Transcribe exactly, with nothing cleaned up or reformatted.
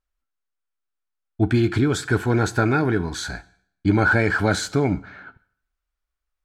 У перекрестков он останавливался и, махая хвостом,